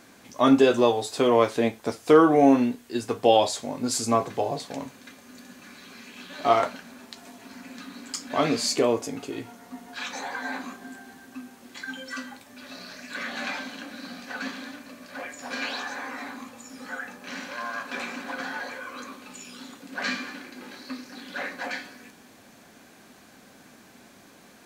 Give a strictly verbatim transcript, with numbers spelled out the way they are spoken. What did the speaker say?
undead levels total, I think. The third one is the boss one. This is not the boss one. Alright. Find the skeleton key.